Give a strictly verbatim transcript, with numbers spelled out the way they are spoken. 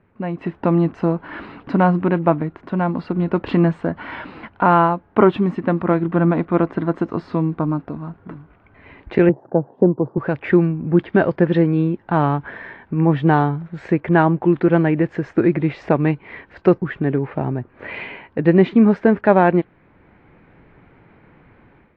najít si v tom něco, co nás bude bavit, co nám osobně to přinese a proč my si ten projekt budeme i po roce dvacet osm pamatovat. Čili všem posluchačům buďme otevření a možná si k nám kultura najde cestu, i když sami v to už nedoufáme. Dnešním hostem v kavárně